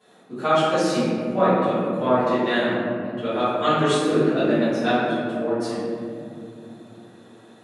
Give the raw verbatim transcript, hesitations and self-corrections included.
Lukashka seemed quite to have quieted down, and to have understood Helena's attitude towards him.